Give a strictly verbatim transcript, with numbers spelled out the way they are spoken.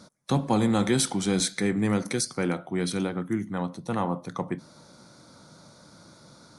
Tapa linna keskuses käib nimelt keskväljaku ja sellega külgnevate tänavate kapitaliseerimine.